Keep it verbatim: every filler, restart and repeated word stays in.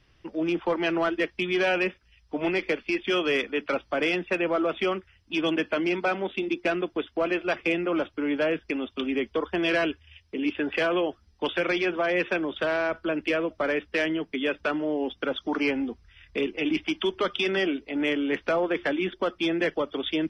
un informe anual de actividades como un ejercicio de, de transparencia, de evaluación, y donde también vamos indicando pues cuál es la agenda o las prioridades que nuestro director general, el licenciado José Reyes Baeza, nos ha planteado para este año que ya estamos transcurriendo. El, el instituto aquí en el en el estado de Jalisco atiende a cuatrocientos